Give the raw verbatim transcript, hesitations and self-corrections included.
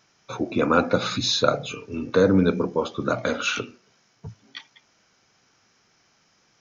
Fu chiamata "fissaggio", un termine proposto da Herschel.